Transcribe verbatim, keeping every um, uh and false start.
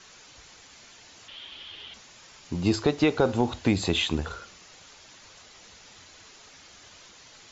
Дискотека двухтысячных.